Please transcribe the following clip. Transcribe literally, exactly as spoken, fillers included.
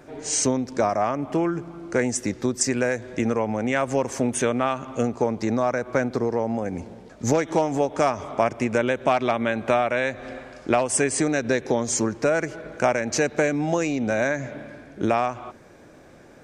Sunt garantul că instituțiile din România vor funcționa în continuare pentru români. Voi convoca partidele parlamentare la o sesiune de consultări care începe mâine la